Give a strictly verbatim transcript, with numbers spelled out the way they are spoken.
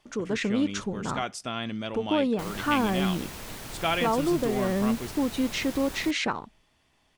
主的什么一处呢？不过眼看而已。劳碌的人不拘吃多吃少，